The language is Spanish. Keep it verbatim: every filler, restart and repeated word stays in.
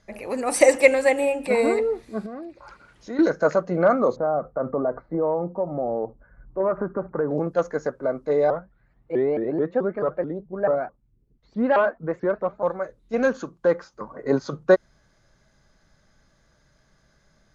Okay, pues no sé, es que no sé ni en qué... Uh-huh, uh-huh. Sí, le estás atinando, o sea, tanto la acción como todas estas preguntas que se plantea, eh, el hecho de que la película gira de cierta forma, tiene el subtexto, el subtexto